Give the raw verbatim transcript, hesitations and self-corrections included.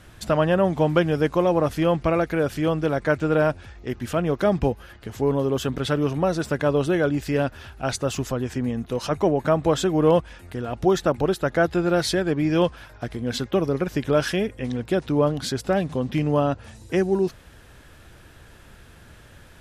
Esta mañana un convenio de colaboración para la creación de la cátedra Epifanio Campo, que fue uno de los empresarios más destacados de Galicia hasta su fallecimiento. Jacobo Campo aseguró que la apuesta por esta cátedra se ha debido a que en el sector del reciclaje en el que actúan se está en continua evolución.